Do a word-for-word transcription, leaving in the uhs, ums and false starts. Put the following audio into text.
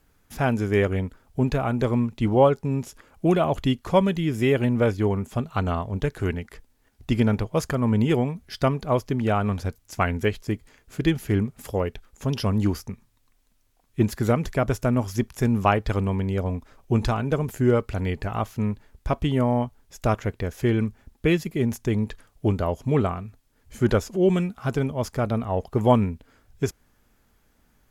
Fernsehserien, unter anderem die Waltons oder auch die Comedy-Serienversion von Anna und der König. Die genannte Oscar-Nominierung stammt aus dem Jahr neunzehnhundertzweiundsechzig für den Film Freud von John Huston. Insgesamt gab es dann noch siebzehn weitere Nominierungen, unter anderem für Planet der Affen, Papillon, Star Trek der Film, Basic Instinct und auch Mulan. Für Das Omen hatte den Oscar dann auch gewonnen.